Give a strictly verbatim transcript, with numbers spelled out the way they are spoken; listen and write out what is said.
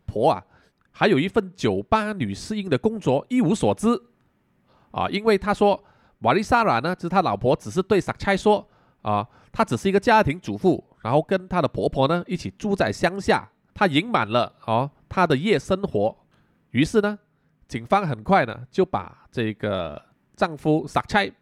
婆啊，还有一份酒吧女侍应的工作一无所知啊，因为他说瓦利萨拉呢，就是他老婆，只是对萨蔡说啊，她只是一个家庭主妇，然后跟她的婆婆呢一起住在乡下，她隐瞒了哦她的夜生活。于是呢，警方很快呢就把这个丈夫萨蔡